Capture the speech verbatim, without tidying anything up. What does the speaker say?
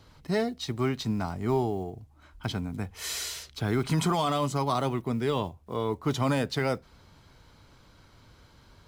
집을 짓나요? 하셨는데, 자, 이거 김초롱 아나운서하고 알아볼 건데요. 어, 그 전에 제가